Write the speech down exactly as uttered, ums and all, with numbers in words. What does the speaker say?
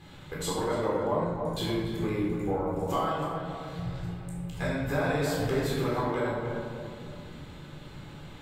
And so we're going to go one, two, three, four, five. And that is basically how we're going to